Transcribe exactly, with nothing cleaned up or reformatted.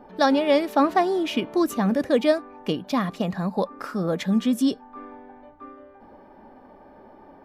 老年人防范意识不强的特征给诈骗团伙可乘之机。